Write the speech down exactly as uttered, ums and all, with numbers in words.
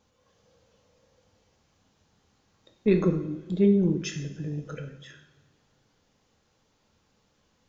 игру я не очень люблю играть